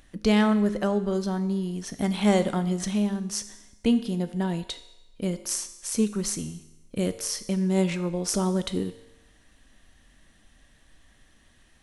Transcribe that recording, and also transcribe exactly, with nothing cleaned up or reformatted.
down with elbows on knees and head on his hands, thinking of night, its secrecy, its immeasurable solitude.